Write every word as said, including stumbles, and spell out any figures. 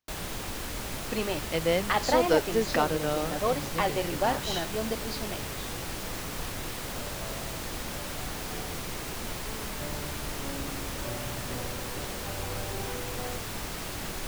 Primer, and then, atrae so la atención de los espectadores al derribar un avión de prisioneros.